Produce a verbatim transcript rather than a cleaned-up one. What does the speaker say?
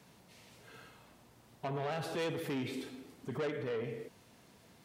On the last day of the feast, the great day,